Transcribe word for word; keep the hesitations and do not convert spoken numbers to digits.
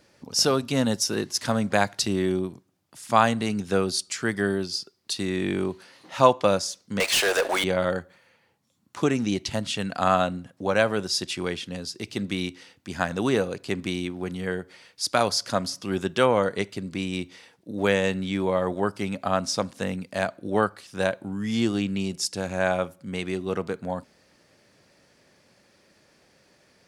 So again, it's it's coming back to finding those triggers to help us make sure that we are putting the attention on whatever the situation is. It can be behind the wheel. It can be when your spouse comes through the door. It can be when you are working on something at work that really needs to have maybe a little bit more